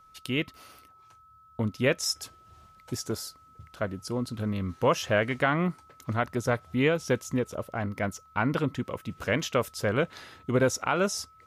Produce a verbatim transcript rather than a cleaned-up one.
geht. Und jetzt ist das Traditionsunternehmen Bosch hergegangen und hat gesagt, wir setzen jetzt auf einen ganz anderen Typ, auf die Brennstoffzelle. Über das alles